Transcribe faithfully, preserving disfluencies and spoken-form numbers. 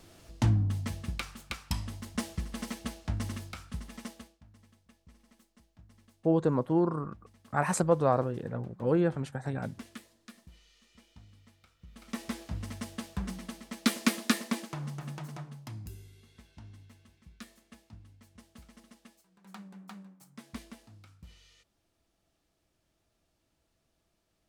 قوة الموتور على حسب برضه العربية، لو قوية فمش محتاج يعدي.